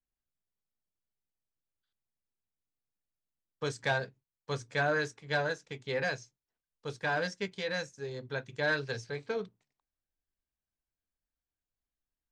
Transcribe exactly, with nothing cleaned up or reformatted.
Pues cada, pues cada vez que cada vez que quieras, pues cada vez que quieras eh, platicar al respecto,